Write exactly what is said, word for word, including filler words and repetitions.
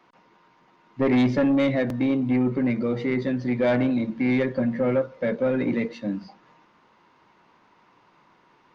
The reason may have been due to negotiations regarding imperial control of papal elections.